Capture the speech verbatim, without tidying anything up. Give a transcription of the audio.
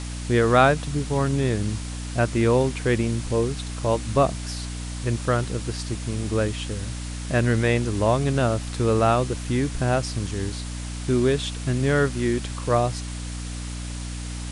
We arrived before noon at the old trading post called Buck's, in front of the Stickeen Glacier, and remained long enough to allow the few passengers who wished a nearer view to cross